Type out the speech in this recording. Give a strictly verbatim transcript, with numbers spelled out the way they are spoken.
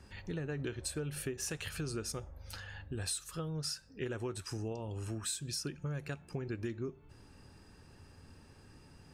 Et la dague de rituel fait sacrifice de sang. La souffrance et la voix du pouvoir. Vous subissez un à quatre points de dégâts.